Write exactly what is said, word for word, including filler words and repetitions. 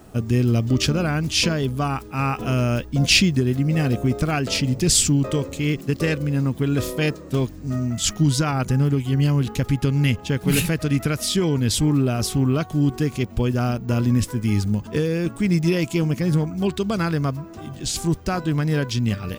della buccia d'arancia e va a uh, incidere, eliminare quei tralci di tessuto che determinano quell'effetto, mh, scusate, noi lo chiamiamo il capitonné, cioè quell'effetto di trazione sulla, sulla cute che poi dà, dà l'inestetismo. Eh, quindi direi che è un meccanismo molto banale ma sfruttato in maniera geniale.